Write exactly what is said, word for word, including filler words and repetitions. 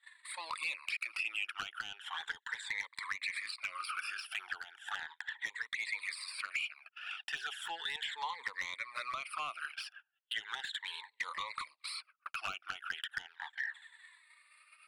Fall in, continued my grandfather, pressing up the ridge of his nose with his finger on front, and repeating his assertion. "'Tis a full inch longer, madam, than my father's." "You must mean your uncle's," replied my great-grandmother.